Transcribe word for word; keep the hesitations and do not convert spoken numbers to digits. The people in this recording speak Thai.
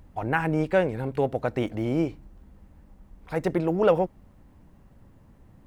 อ๋อหน้านี้ก็ยังทำตัวปกติดีใครจะไปรู้แล้วเขา